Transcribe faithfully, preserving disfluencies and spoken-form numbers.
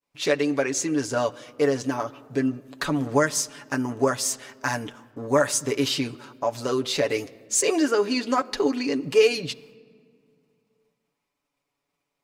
shedding, but it seems as though it has now been, become worse and worse and worse. The issue of load shedding seems as though he's not totally engaged.